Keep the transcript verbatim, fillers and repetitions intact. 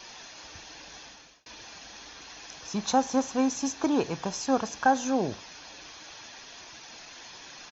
Сейчас я своей сестре это все расскажу.